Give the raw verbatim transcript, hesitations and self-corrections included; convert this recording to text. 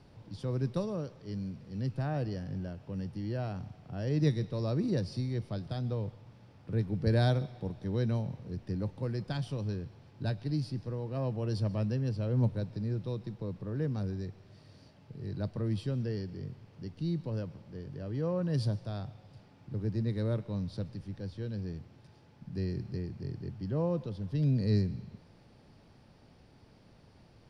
y sobre todo en, en esta área, en la conectividad aérea, que todavía sigue faltando recuperar, porque bueno, este, los coletazos de la crisis provocada por esa pandemia sabemos que ha tenido todo tipo de problemas, desde eh, la provisión de, de, de equipos, de, de, de aviones, hasta lo que tiene que ver con certificaciones de, de, de, de, de pilotos, en fin. Eh,